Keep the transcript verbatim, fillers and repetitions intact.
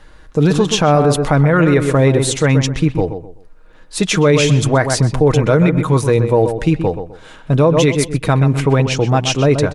The little child is primarily afraid of strange people. Situations wax important only because they involve people, and objects become influential much later.